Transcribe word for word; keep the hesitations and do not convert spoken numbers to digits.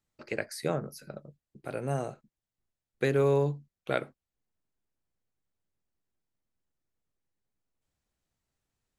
cualquier acción, o sea, para nada. Pero, claro.